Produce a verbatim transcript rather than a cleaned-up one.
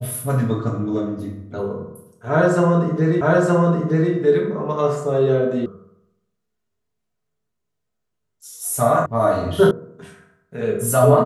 Of, hadi bakalım bulabilecek. Tamam. Her zaman ileri, her zaman ileri giderim ama asla yer değil. Saat? Hayır. Evet. Zaman?